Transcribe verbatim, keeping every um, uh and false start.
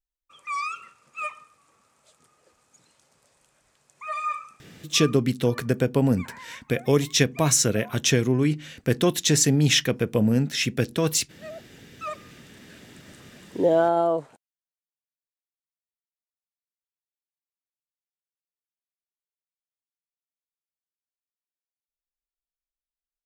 Ce dobitoc de pe pământ, pe orice pasăre a cerului, pe tot ce se mișcă pe pământ și pe toți. No.